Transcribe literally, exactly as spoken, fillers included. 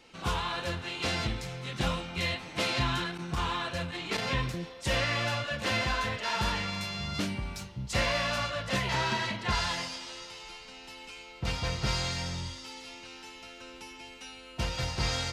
Part of the union, you don't get me, I'm part of the union till the day I die, till the day I die.